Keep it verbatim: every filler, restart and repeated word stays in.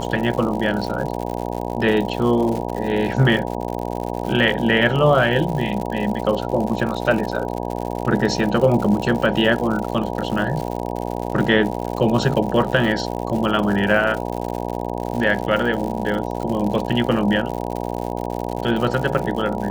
costeña colombiana, ¿sabes? De hecho, eh, me, le, leerlo a él me, me, me causa como mucha nostalgia, ¿sabes? Porque siento como que mucha empatía con, con los personajes, porque cómo se comportan es como la manera de actuar de un, de, como de un costeño colombiano. Entonces es bastante particular.